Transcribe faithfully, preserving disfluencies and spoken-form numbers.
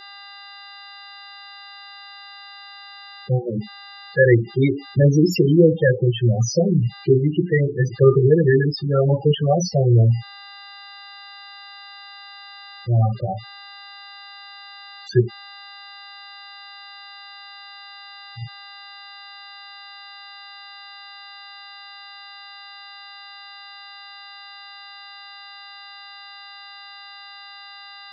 Peraí, mas esse aí é que é a continuação? Eu vi que tem, pela primeira vez eles fizeram uma continuação, né? Ah, tá. Sim.